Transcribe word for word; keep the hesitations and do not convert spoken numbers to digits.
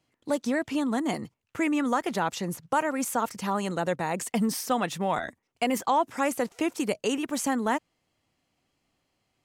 Like European linen, premium luggage options, buttery soft Italian leather bags, and so much more. And is all priced at fifty to eighty percent less.